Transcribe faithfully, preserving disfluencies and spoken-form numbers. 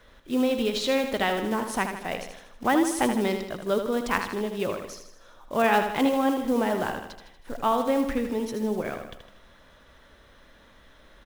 You may be assured that I would not sacrifice one sentiment of local attachment of yours, or of anyone whom I loved, for all the improvements in the world.